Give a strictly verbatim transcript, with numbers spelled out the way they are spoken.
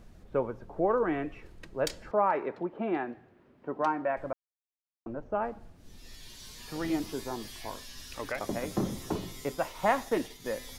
So if it's a quarter inch, let's try, if we can, to grind back about on this side, three inches on the part. Okay. Okay. It's a half inch thick.